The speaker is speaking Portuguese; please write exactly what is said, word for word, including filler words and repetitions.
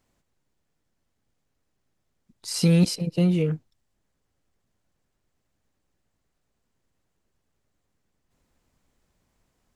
Sim, sim, entendi.